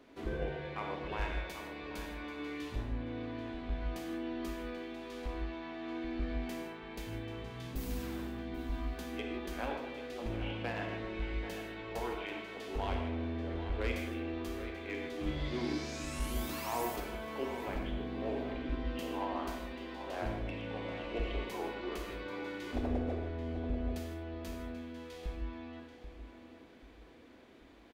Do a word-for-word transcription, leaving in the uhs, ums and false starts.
Our planet. It will help us understand the origin of life more greatly if we knew how the complex technologies are that astronomers also go through.